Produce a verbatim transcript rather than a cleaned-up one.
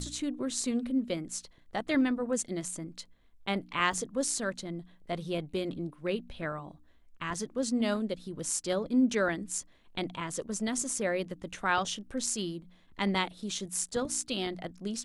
multitude were soon convinced that their member was innocent, and as it was certain that he had been in great peril, as it was known that he was still in durance, and as it was necessary that the trial should proceed, and that he should still stand at least